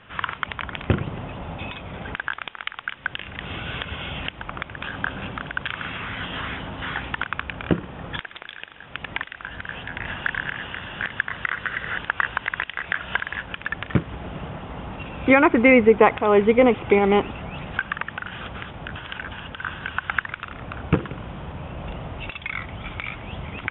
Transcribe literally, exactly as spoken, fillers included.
You don't have to do these exact colors, you can experiment.